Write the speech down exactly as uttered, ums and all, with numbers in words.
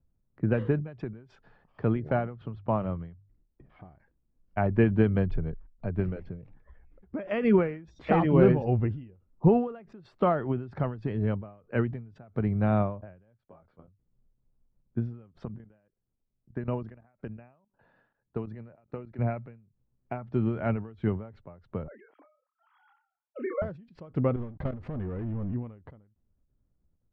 because I did mention this. Khalif wow. Adams from Spawn on me. Hi. I did did mention it. I did mention it. But anyways, Chop anyways, over here. Who would like to start with this conversation about everything that's happening now at Xbox One? This is a, something that they know was going to happen now. That was going to, I thought it was going to happen after the anniversary of Xbox, but I guess. I mean, last you just talked about it on Kind of Funny, right? You want you want to kind of